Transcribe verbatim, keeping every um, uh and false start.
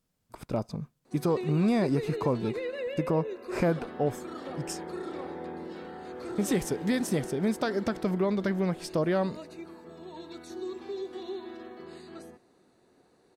wtracą. I to nie jakichkolwiek, tylko Head of X. Więc nie chcę, więc nie chcę. Więc tak, tak to wygląda, tak wygląda historia.